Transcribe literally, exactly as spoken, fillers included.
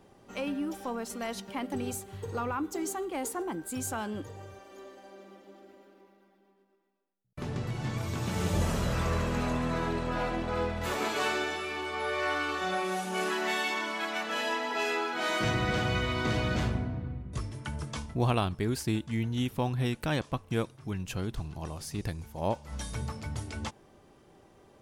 A U forward slash Cantonese 瀏覽最新嘅新聞資訊。烏克蘭表示願意放棄加入北約，換取同俄羅斯停火。